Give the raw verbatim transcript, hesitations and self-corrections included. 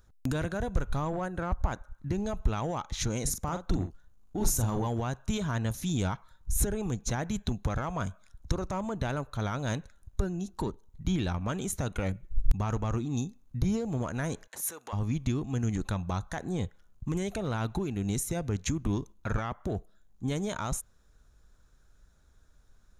Gara-gara berkawan rapat dengan pelawak Shuaib sepatu, usahawan Wati Hanafiyah sering menjadi tumpuan ramai, terutama dalam kalangan pengikut di laman Instagram. Baru-baru ini, dia memaknai sebuah video menunjukkan bakatnya menyanyikan lagu Indonesia berjudul Rapuh. Nyanyi as